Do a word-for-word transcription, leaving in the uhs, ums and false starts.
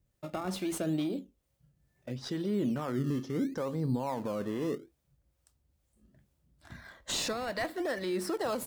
dance recently? Actually, not really. Can you tell me more about it? Sure, definitely. So there was